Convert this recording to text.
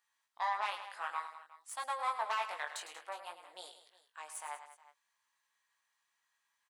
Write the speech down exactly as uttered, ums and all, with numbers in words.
All right, Colonel. Send along a wagon or two to bring in the meat, I said.